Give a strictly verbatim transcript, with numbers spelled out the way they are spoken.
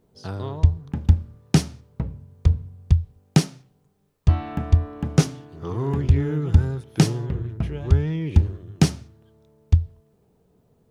Uh, oh, you have been waiting.